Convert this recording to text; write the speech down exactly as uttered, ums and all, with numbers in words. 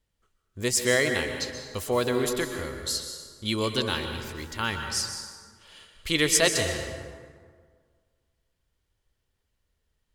This very night, before the rooster crows, you will deny me three times. Peter said to him,